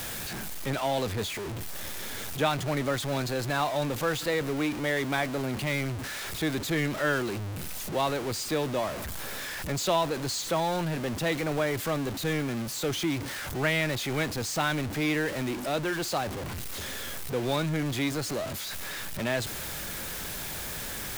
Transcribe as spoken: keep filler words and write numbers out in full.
in all of history. John twenty verse one says, "Now on the first day of the week, Mary Magdalene came to the tomb early, while it was still dark, and saw that the stone had been taken away from the tomb. And so she ran and she went to Simon Peter and the other disciple, the one whom Jesus loved. And as